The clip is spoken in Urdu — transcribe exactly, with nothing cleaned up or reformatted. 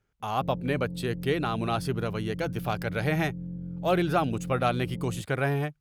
آپ اپنے بچے کے نامناسب رویے کا دفاع کر رہے ہیں اور الزام مجھ پر ڈالنے کی کوشش کر رہے ہیں۔